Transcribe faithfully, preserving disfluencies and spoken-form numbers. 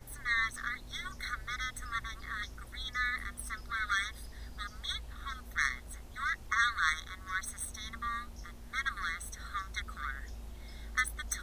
Listeners, are you committed to living a greener and simpler life? Well, meet HomeThreads, your ally in more sustainable and minimalist home decor. As the